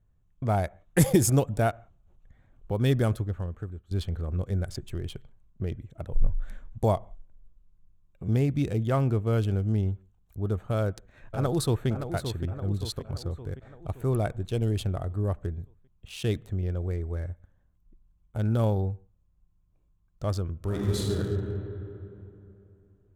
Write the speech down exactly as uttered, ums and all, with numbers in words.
Like, it's not that, but maybe I'm talking from a privileged position because I'm not in that situation. Maybe, I don't know. But maybe a younger version of me would have heard, and I also think, and I also actually, think, let me just stop myself there. I feel like the generation that I grew up in shaped me in a way where a no doesn't break your spirit.